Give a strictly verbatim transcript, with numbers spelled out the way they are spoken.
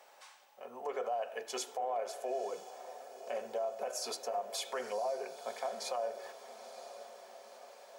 And look at that, it just fires forward, and uh, that's just um, spring loaded, okay? So